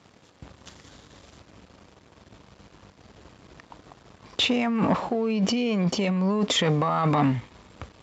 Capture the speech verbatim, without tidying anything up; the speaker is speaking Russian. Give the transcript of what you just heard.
Чем хуй день, тем лучше бабам.